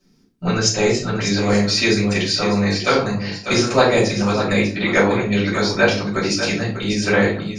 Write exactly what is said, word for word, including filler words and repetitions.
Мы настоятельно призываем все заинтересованные стороны безотлагательно возобновить переговоры между государством Палестина и Израилем.